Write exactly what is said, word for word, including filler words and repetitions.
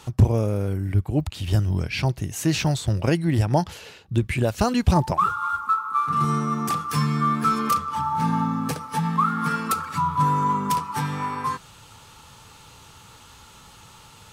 pour euh, le groupe qui vient nous chanter ses chansons régulièrement depuis la fin du printemps.